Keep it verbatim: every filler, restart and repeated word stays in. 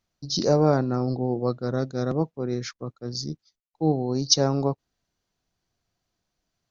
Iki abana ngo bagaragara bakoreshwa akazi k'ububoyi cyangwa